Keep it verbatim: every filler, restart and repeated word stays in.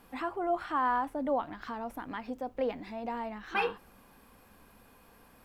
ถ้าคุณลูกค้าสะดวกนะคะเราสามารถที่จะเปลี่ยนให้ได้นะคะ